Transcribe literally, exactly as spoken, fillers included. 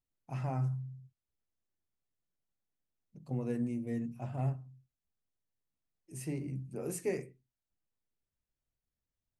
Ajá, como de nivel, ajá. Sí, no, es que